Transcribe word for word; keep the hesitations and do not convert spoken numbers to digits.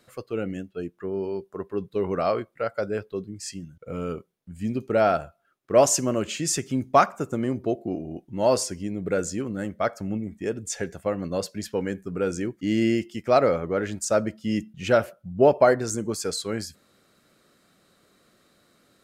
faturamento aí pro, pro produtor rural e para a cadeia toda em si, né? Uh, vindo para próxima notícia que impacta também um pouco nós aqui no Brasil, né? Impacta o mundo inteiro, de certa forma, nós principalmente no Brasil. E que, claro, agora a gente sabe que já boa parte das negociações